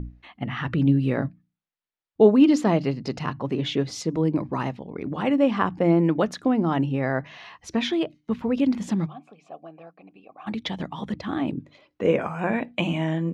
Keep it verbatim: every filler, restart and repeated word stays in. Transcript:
and a Happy New Year. Well, we decided to tackle the issue of sibling rivalry. Why do they happen? What's going on here? Especially before we get into the summer months, Lisa, when they're going to be around each other all the time. They are, and